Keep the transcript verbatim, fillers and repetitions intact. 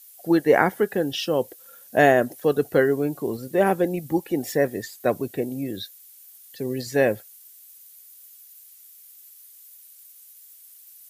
with the African shop um, for the periwinkles? Do they have any booking service that we can use to reserve?